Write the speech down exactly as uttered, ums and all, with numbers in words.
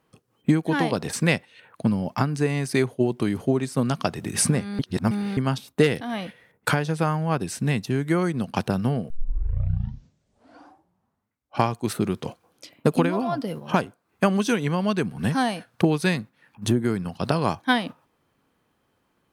いうことがですね、はい、この安全衛生法という法律の中でですね、なりまして、はい、会社さんはですね、従業員の方の把握すると。でこれは、今までは、はい、いやもちろん今までもね、はい、当然従業員の方が、はい